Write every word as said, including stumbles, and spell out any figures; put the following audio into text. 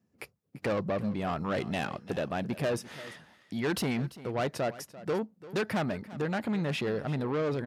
go above and beyond right now at the deadline, because your team, the White Sox, they'll, they're coming. They're not coming this year. I mean, the Royals are